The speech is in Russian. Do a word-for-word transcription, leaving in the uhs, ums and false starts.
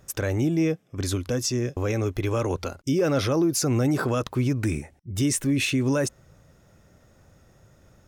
странили в результате военного переворота. И она жалуется на нехватку еды. Действующие власти